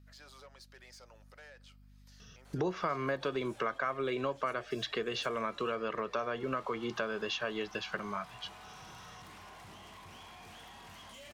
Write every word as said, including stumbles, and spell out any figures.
Jesus é uma experiência num prédio. Bufa amb mètode implacable i no para fins que deixa la natura derrotada i una collita de deixalles desfermades.